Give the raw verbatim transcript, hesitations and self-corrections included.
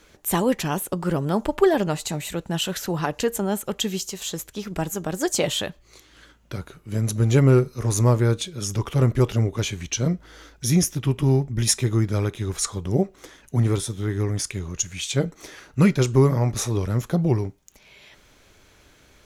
cały czas ogromną popularnością wśród naszych słuchaczy, co nas oczywiście wszystkich bardzo, bardzo cieszy. Tak, więc będziemy rozmawiać z doktorem Piotrem Łukasiewiczem z Instytutu Bliskiego i Dalekiego Wschodu, Uniwersytetu Jagiellońskiego oczywiście, no i też byłym ambasadorem w Kabulu.